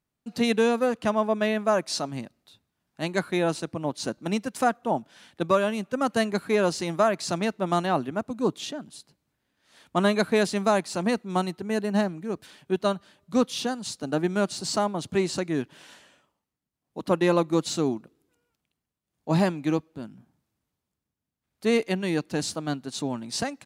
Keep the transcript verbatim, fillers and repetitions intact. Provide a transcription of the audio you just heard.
tid över kan man vara med i en verksamhet. Engagera sig på något sätt. Men inte tvärtom. Det börjar inte med att engagera sig i en verksamhet, men man är aldrig med på gudstjänst. Man engagerar sig i en verksamhet, men man är inte med i en hemgrupp. Utan gudstjänsten, där vi möts tillsammans, prisar Gud och tar del av Guds ord. Och hemgruppen. Det är Nya testamentets ordning. Sen